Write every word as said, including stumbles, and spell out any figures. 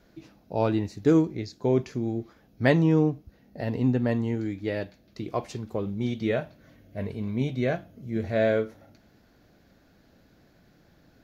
all you need to do is go to menu, and in the menu you get the option called media, and in media you have